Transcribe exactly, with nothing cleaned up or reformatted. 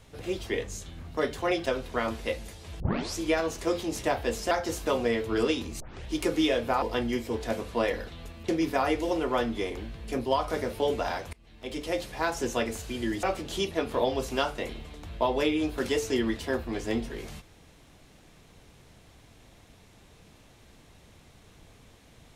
Patriots for a twenty-seventh round pick. Seattle's coaching staff has practice film they have released. He could be a val unusual type of player. Can be valuable in the run game, can block like a fullback, and can catch passes like a speedy receiver. Seattle could keep him for almost nothing, while waiting for Dissly to return from his injury.